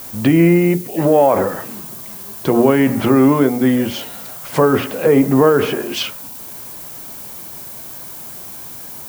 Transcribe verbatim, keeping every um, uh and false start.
deep water to wade through in these first eight verses.